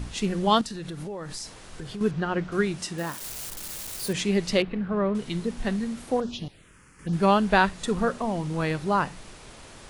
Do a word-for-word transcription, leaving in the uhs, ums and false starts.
She had wanted a divorce, but he would not agree to that. So she had taken her own independent fortune and gone back to her own way of life.